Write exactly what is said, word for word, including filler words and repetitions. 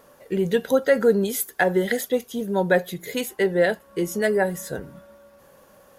Les deux protagonistes avaient respectivement battu Chris Evert et Zina Garrison.